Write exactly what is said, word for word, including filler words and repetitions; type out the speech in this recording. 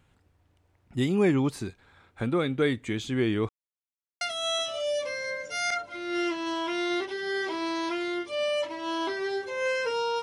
也因为如此，很多人对爵士乐有